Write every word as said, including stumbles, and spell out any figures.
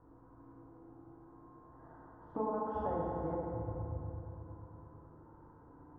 сорок шесть